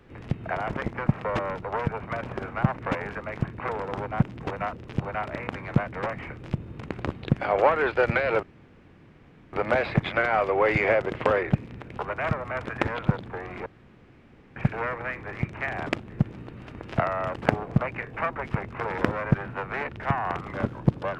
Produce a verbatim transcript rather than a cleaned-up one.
And I think this, uh, the way this message is now phrased, it makes it clear that we're not, we're not, we're not aiming in that direction. Now, what is the net of the message now, the way you have it phrased? Well, the net of the message is that the uh, should do everything that he can uh, to make it perfectly clear that it is the Viet Cong that, that